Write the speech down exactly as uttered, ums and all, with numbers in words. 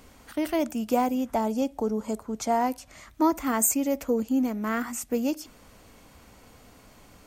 تحقیق دیگری در یک گروه کوچک، ما تأثیر توهین محض به یک